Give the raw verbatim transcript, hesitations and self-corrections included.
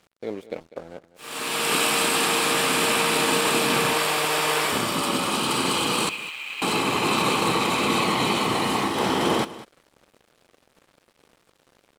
I think I'm just gonna burn it.